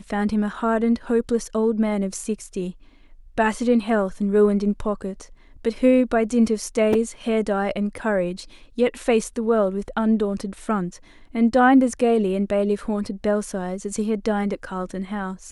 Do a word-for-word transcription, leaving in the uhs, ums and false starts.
found him a hardened, hopeless old man of sixty, battered in health and ruined in pocket, but who, by dint of stays, hair-dye, and courage, yet faced the world with undaunted front, and dined as gaily in bailiff-haunted Belsize as he had dined at Carlton House.